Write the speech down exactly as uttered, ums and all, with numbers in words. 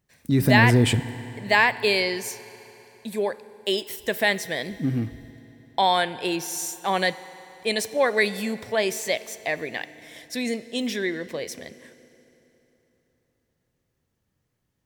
Euthanization. That, that is your eighth defenseman mm-hmm. on a on a in a sport where you play six every night. So he's an injury replacement.